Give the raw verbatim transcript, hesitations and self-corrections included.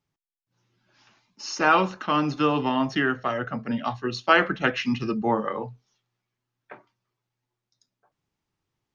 South Connesville Volunteer Fire Company offers fire protection to the borough.